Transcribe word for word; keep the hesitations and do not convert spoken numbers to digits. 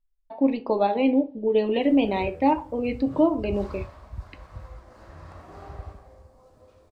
irakurriko bagenu gure ulermena eta hobetuko genuke.